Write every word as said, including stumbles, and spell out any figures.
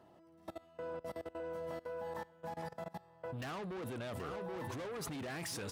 Now more than ever, growers need access